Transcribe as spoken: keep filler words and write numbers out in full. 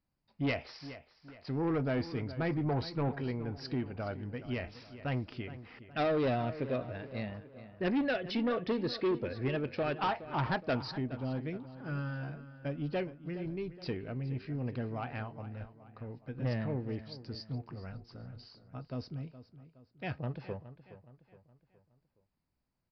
Yes, yes, yes. To all of those all things. Of those maybe more maybe snorkeling than scuba diving, but yes, yes. Thank you. Thank you. Oh yeah, I forgot that. Yeah. yeah. Have you not? Do you not do the scuba? Have you never tried? I, I have done scuba diving, uh, but you don't really need to. I mean, if you want to go right out on the coral, but there's yeah. coral reefs to snorkel around, so that does me. Yeah, wonderful. Wonderful. Wonderful. Wonderful.